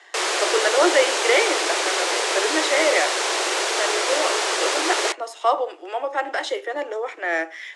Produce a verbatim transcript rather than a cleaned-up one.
فكنا اللي هو زي الجيران، ده إحنا سابلنا شارع، فاللي هو قُلت لهم لأ ده إحنا أصحاب، وم وماما فعلًا بقى شايفانا اللي هو إحنا